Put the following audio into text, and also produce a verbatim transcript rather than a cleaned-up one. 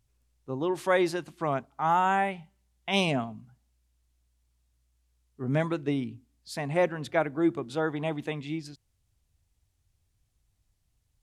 The little phrase at the front, I am. Remember, the Sanhedrin's got a group observing everything Jesus